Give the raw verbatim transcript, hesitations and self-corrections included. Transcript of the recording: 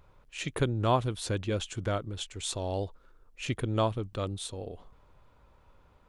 She could not have said yes to that, Mister Saul. She could not have done so.